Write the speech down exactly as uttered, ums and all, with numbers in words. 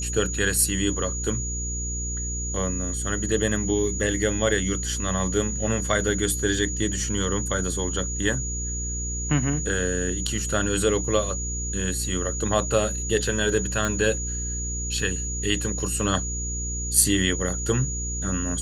üç dört yere C V bıraktım. Ondan sonra bir de benim bu belgem var ya, yurt dışından aldığım, onun fayda gösterecek diye düşünüyorum. Faydası olacak diye. Hı hı. Ee, iki üç tane özel okula e, C V bıraktım. Hatta geçenlerde bir tane de şey eğitim kursuna C V bıraktım. Ondan